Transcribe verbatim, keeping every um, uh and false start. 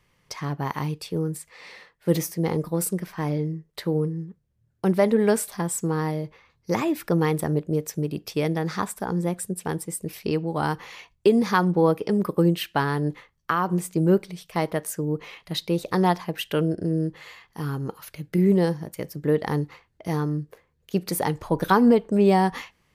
bei iTunes, würdest du mir einen großen Gefallen tun. Und wenn du Lust hast, mal live gemeinsam mit mir zu meditieren, dann hast du am sechsundzwanzigsten Februar in Hamburg im Grünspan abends die Möglichkeit dazu. Da stehe ich anderthalb Stunden ähm, auf der Bühne, hört sich jetzt so blöd an, ähm, gibt es ein Programm mit mir.